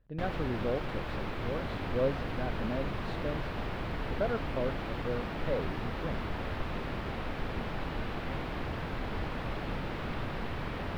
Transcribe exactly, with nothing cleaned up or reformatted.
The natural result of such wars was that the men spent the better part of their pay in drink.